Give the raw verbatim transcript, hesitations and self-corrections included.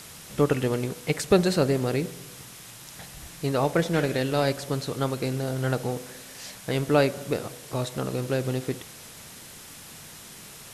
Total revenue. Expenses அதே மாதிரி இந்த ஆப்ரேஷன் நடக்கிற எல்லா எக்ஸ்பென்ஸும் நமக்கு என்ன நடக்கும், எம்ப்ளாயி காஸ்ட் நடக்கும், எம்ப்ளாயி பெனிஃபிட்,